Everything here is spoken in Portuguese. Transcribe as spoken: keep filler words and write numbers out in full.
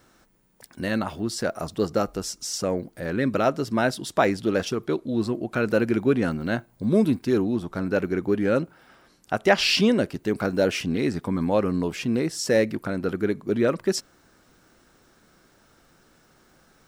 Né? Na Rússia, as duas datas são é, lembradas, mas os países do leste europeu usam o calendário gregoriano. Né? O mundo inteiro usa o calendário gregoriano. Até a China, que tem o calendário chinês e comemora o Ano Novo Chinês, segue o calendário gregoriano, porque